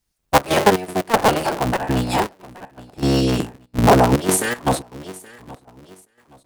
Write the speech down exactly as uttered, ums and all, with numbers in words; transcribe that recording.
porque ella también fue católica con barranilla y nos bautiza, nos